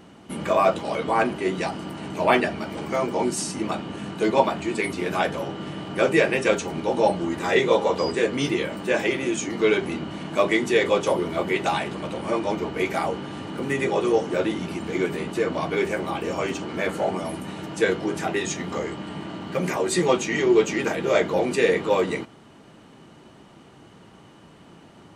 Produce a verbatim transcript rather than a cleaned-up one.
研究下台灣嘅人、台灣人民同香港市民對嗰個民主政治嘅態度。有啲人咧就從嗰個媒體個角度，即係 media， 即係喺呢啲選舉裏邊，究竟即係個作用有幾大，同埋同香港做比較。咁呢啲我都有啲意見俾佢哋，即係話俾佢聽嗱，你可以從咩方向即係觀察呢啲選舉。咁頭先我主要個主題都係講即係個形。